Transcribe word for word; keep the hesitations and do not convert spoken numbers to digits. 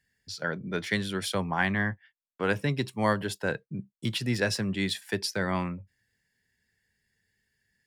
or the changes were so minor, but I think it's more of just that each of these S M Gs fits their own